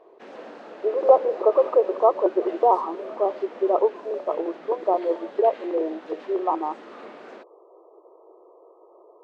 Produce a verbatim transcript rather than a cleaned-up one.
Bibiliya ivuga ko twese twakoze ibyaha ntitwashyikira ubwiza ubutungane bugira inenge bw'Imana.